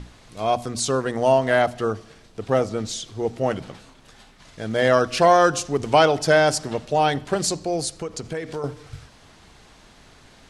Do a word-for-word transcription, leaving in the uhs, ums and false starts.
often serving long after the presidents who appointed them. And they are charged with the vital task of applying principles put to paper